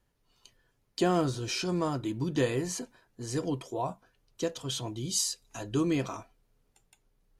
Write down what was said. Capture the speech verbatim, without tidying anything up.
quinze chemin des Boudaises, zéro trois, quatre cent dix à Domérat